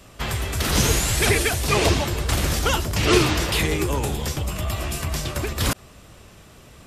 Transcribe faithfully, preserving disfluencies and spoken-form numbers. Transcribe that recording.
K O